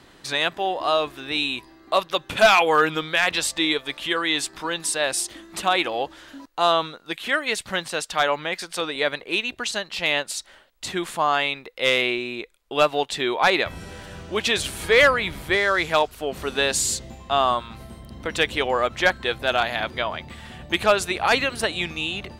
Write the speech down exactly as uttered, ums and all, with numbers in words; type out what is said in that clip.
Example of the of the power and the majesty of the Curious Princess title. Um, the Curious Princess title makes it so that you have an eighty percent chance to find a level two item, which is very, very helpful for this um, particular objective that I have going. Because the items that you need